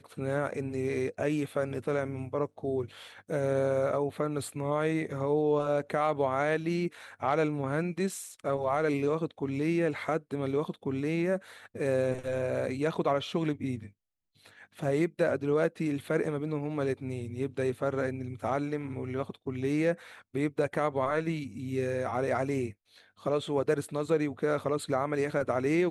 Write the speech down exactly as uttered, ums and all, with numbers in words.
اقتناع ان اي فن طلع من بره الكول آه، او فن صناعي هو كعبه عالي على المهندس او على اللي واخد كلية، لحد ما اللي واخد كلية آه، ياخد على الشغل بايده. فهيبدأ دلوقتي الفرق ما بينهم هما الاتنين، يبدأ يفرق ان المتعلم واللي واخد كلية بيبدأ كعبه عالي ي- علي عليه. خلاص هو دارس نظري وكده، خلاص العمل ياخد عليه